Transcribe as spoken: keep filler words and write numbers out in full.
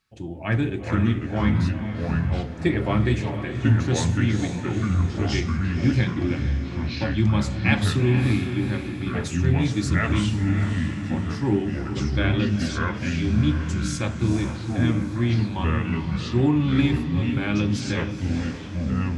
to either accumulate points or take advantage of the interest-free window, okay, you can do that. But you must absolutely, you have to be extremely disciplined, control the balance, and you need to settle it every month. Don't leave a balance there.